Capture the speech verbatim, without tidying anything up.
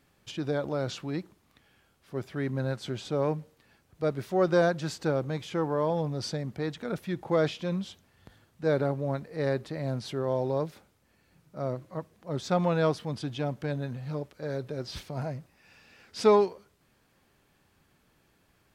To that last week for three minutes or so. But before that, just to make sure we're all on the same page, got a few questions that I want Ed to answer all of. Uh, or, or someone else wants to jump in and help Ed, that's fine. So,